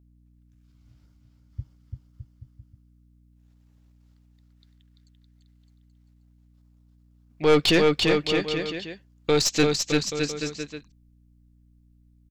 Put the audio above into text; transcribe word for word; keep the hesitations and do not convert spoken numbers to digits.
Ouais, ok, ouais, ok, ok, ok, ok. Euh, c'était, c'était, c'était, c'était, c'était...